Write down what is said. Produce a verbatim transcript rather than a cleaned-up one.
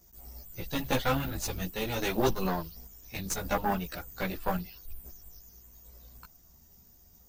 Está enterrado en el cementerio de Woodlawn, en Santa Mónica, California.